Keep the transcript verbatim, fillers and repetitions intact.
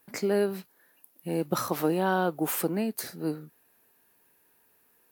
לב בחוויה גופנית